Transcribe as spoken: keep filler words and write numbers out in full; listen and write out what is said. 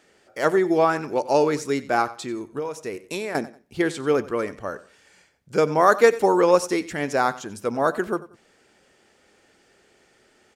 Everyone will always lead back to real estate. And here's the really brilliant part. The market for real estate transactions, the market for